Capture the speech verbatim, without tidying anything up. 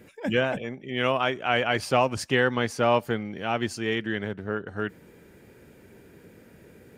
Yeah, and you know, I, I I saw the scare myself, and obviously Adrian had heard heard